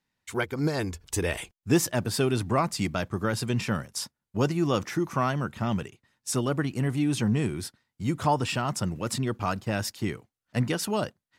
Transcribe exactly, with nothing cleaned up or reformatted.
Recommend today. This episode is brought to you by Progressive Insurance. Whether you love true crime or comedy, celebrity interviews or news, you call the shots on what's in your podcast queue. And guess what?